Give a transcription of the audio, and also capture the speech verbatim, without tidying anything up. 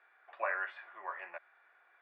players who are in that